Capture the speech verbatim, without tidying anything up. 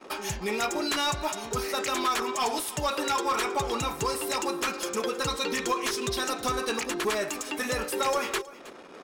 Ninga kunapa uhlata marum awusquati na ku rapper una voice ya ku drip. Nokuteka so dibo ishi mchela toilet nokugwetha. The lyrics tawe